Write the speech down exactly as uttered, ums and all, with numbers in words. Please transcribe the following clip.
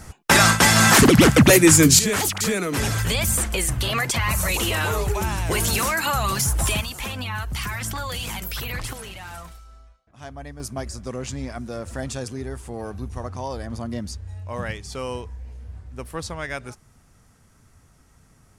Ladies and gentlemen, this is Gamertag Radio with your hosts Danny Pena, Paris Lilly, and Peter Toledo. Hi, my name is Mike Zadorozhny. I'm the franchise leader for Blue Protocol at Amazon Games. All right, so the first time I got this